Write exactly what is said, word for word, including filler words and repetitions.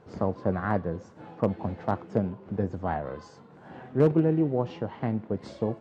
yourself and others from contracting this virus. Regularly wash your hands with soap